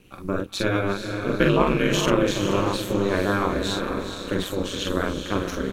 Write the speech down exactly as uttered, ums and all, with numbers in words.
But uh, there have been a lot of news stories in the last forty-eight hours. Police forces around the country